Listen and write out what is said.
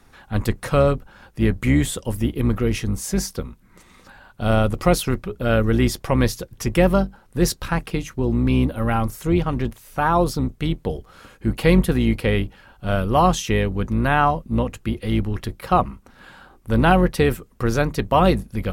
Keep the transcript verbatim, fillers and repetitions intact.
and to curb the abuse of the immigration system. Uh, the press re- uh, release promised, together, this package will mean around three hundred thousand people who came to the U K uh, last year would now not be able to come. The narrative presented by the government